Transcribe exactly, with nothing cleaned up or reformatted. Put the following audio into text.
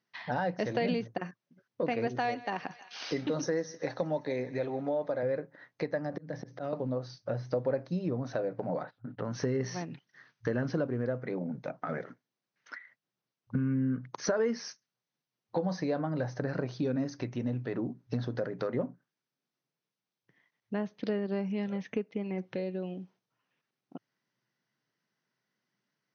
Ah, Estoy excelente. lista. Ok, Tengo esta ya. ventaja. Entonces es como que de algún modo para ver qué tan atenta has estado cuando has, has estado por aquí y vamos a ver cómo vas. Entonces, Bueno, te lanzo la primera pregunta. A ver, mm, ¿sabes cómo se llaman las tres regiones que tiene el Perú en su territorio? las tres regiones que tiene Perú.